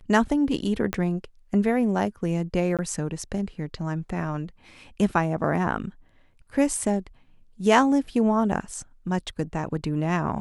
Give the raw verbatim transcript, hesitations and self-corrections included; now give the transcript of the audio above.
Nothing to eat or drink, and very likely a day or so to spend here till I'm found, if I ever am. Chris said, "Yell if you want us." Much good that would do now.